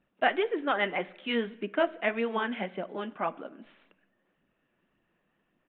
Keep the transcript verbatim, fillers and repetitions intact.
But this is not an excuse because everyone has their own problems.